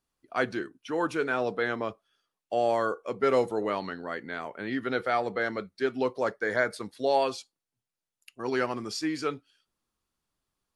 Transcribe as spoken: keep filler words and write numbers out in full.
I do. Georgia and Alabama are a bit overwhelming right now. And even if Alabama did look like they had some flaws early on in the season,